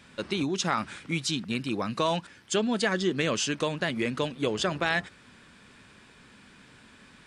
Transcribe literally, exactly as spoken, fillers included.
第五场预计年底完工，周末假日没有施工，但员工有上班。